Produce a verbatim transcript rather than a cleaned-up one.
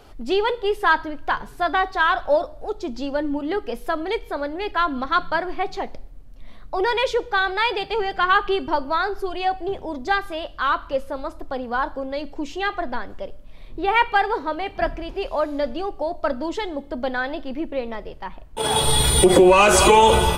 जीवन की सात्विकता, सदाचार और उच्च जीवन मूल्यों के सम्मिलित समन्वय का महापर्व है छठ। उन्होंने शुभकामनाएं देते हुए कहा कि भगवान सूर्य अपनी ऊर्जा से आपके समस्त परिवार को नई खुशियां प्रदान करे। यह पर्व हमें प्रकृति और नदियों को प्रदूषण मुक्त बनाने की भी प्रेरणा देता है। उपवास को